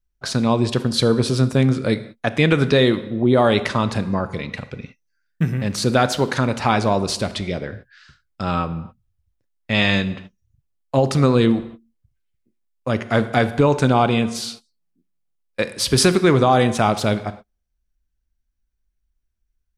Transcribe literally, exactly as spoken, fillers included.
and all these different services and things, like at the end of the day, we are a content marketing company. Mm-hmm. And so that's what kind of ties all this stuff together. Um, and ultimately, like I've, I've built an audience specifically with Audience Apps. I've,